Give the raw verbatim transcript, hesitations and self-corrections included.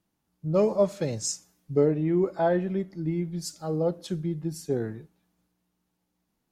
No offense, but you actually leaves a lot to be desired.